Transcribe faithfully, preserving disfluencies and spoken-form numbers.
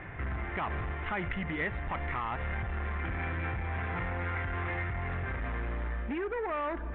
กับ Thai พี บี เอส Podcast View the World